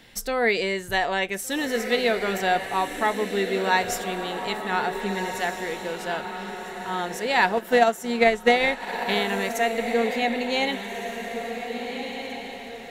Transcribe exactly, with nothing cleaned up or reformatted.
The story is that, like, as soon as this video goes up, I'll probably be live streaming, if not a few minutes after it goes up. Um, so yeah, hopefully I'll see you guys there, and I'm excited to be going camping again.